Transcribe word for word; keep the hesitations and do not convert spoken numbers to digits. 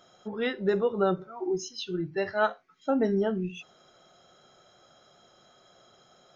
La forêt déborde un peu aussi sur les terrains faméniens du sud.